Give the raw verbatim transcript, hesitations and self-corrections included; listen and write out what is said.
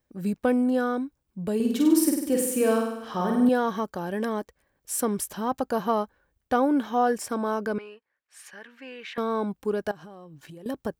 विपण्यां बैजूस् इत्यस्य हान्याः कारणात् संस्थापकः टौन्हाल् समागमे सर्वेषां पुरतः व्यलपत्।